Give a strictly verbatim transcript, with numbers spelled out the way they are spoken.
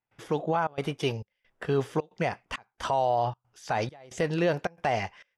ฟลุกว่าไว้จริงๆคือฟลุกเนี่ยถักทอสายใยเส้นเรื่องตั้งแต่